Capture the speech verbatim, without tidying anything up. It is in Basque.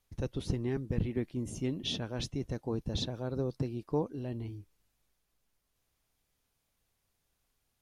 Bueltatu zenean berriro ekin zien Sagastietako eta Sagardotegiko lanei.